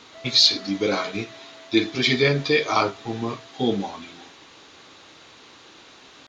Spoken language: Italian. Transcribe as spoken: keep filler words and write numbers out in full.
Mix di brani del precedente album omonimo.